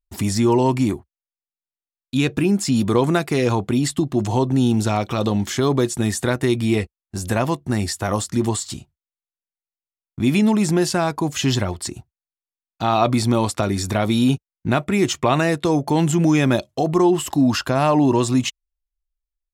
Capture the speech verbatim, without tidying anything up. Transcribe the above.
fyziológiu? Je princíp rovnakého prístupu vhodným základom všeobecnej stratégie zdravotnej starostlivosti? Vyvinuli sme sa ako všežravci. A aby sme ostali zdraví, naprieč planétou konzumujeme obrovskú škálu rozličných